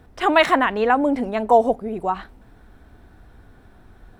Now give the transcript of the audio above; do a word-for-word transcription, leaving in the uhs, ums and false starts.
ทำไมขนาดนี้แล้วมึงถึงยังโกหกอยู่อีกวะ